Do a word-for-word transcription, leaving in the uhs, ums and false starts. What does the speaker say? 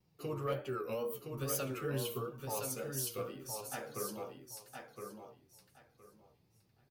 Co-director of co-director the Centers for Process Studies at Claremont.